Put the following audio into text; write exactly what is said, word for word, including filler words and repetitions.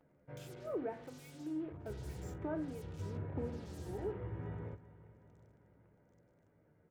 Can you recommend me a restaurant near Joo Koon Road?